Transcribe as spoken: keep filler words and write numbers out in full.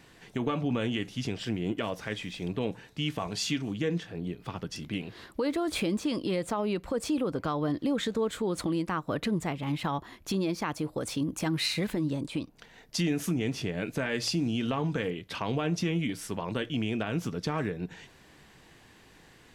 有关部门也提醒市民要采取行动，提防吸入烟尘引发的疾病。维州全境也遭遇破纪录的高温，六十多处丛林大火正在燃烧，今年夏季火情将十分严峻。近四年前，在悉尼 Long Bay 长湾监狱死亡的一名男子的家人